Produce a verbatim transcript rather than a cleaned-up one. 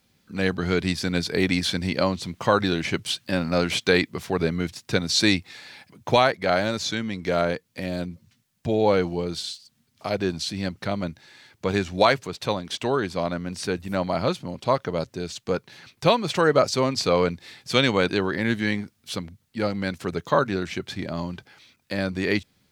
neighborhood. He's in his eighties, and he owned some car dealerships in another state before they moved to Tennessee. Quiet guy, unassuming guy, and boy, was I didn't see him coming. But his wife was telling stories on him and said, you know, my husband won't talk about this, but tell him a story about so-and-so. And so anyway, they were interviewing some young men for the car dealerships he owned, and the